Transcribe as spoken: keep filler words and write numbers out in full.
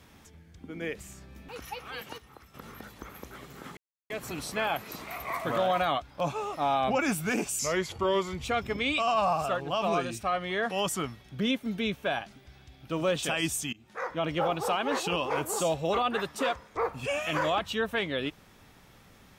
than this. Got some snacks for going out. Oh, um, what is this? Nice frozen chunk of meat. Oh, starting lovely. To thaw this time of year. Awesome. Beef and beef fat. Delicious. Tasty. You want to give one to Simon? Sure. Let's... So hold on to the tip and watch your finger.